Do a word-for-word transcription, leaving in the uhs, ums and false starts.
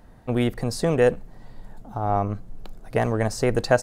we've consumed it. Um, again, we're going to save the test